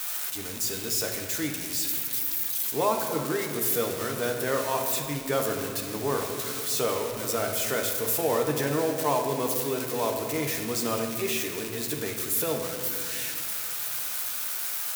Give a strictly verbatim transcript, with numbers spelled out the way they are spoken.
Arguments in the Second Treatise. Locke agreed with Filmer that there ought to be government in the world. So, as I have stressed before, the general problem of political obligation was not an issue in his debate with Filmer.